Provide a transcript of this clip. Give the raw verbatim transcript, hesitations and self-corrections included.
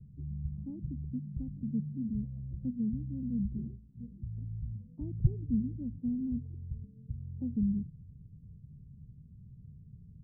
How to quick start with the keyboard as I usually do. I take the usual format of a list.